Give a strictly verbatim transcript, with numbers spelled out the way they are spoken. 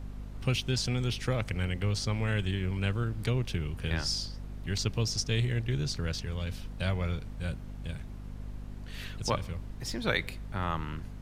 push this into this truck, and then it goes somewhere that you'll never go to because yeah. you're supposed to stay here and do this the rest of your life. That was that. Yeah. That's well, how I feel. It seems like um,